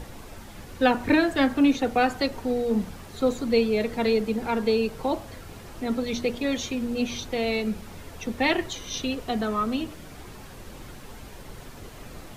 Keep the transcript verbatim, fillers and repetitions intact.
La prânz mi-am făcut niște paste cu sosul de ieri, care e din ardei copt. Mi-am pus niște kill și niște ciuperci și edamame.